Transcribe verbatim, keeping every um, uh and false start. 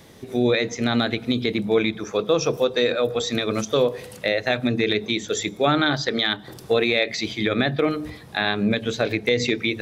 που έτσι να αναδεικνύει και την πόλη του φωτός, οπότε όπως είναι γνωστό θα έχουμε τελετή στο Σικουάνα σε μια πορεία έξι χιλιόμετρων με τους αθλητές οι οποίοι